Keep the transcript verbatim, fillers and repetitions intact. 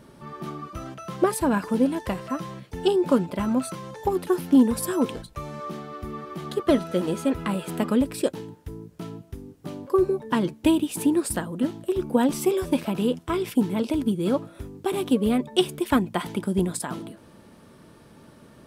Más abajo de la caja encontramos otros dinosaurios que pertenecen a esta colección, como Alterizinosaurio, el cual se los dejaré al final del video para que vean este fantástico dinosaurio.